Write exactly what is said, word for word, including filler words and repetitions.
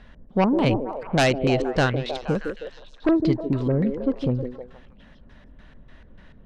Why, cried the astonished cook, when did you learn cooking?